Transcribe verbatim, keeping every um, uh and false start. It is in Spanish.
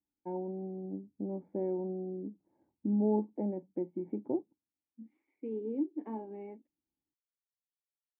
a un, no sé, un mood en específico. Sí, a ver.